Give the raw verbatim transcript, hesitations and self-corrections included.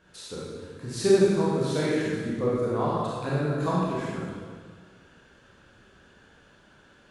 So, consider conversation to be both an art and an accomplishment.